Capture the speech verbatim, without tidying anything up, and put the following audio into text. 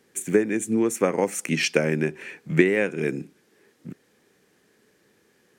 wenn es nur Swarovski-Steine wären.